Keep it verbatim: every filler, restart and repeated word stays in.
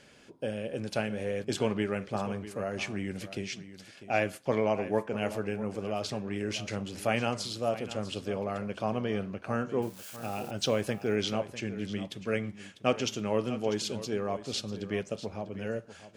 uh, in the time ahead is going to be around planning for Irish reunification. I've put a lot of work and effort in over the last number of years in terms of the finances of that, in terms of the All-Ireland economy and my current role. Uh, and so I think there is an opportunity for me to bring not just a northern voice into the Oireachtas and the debate that will happen there,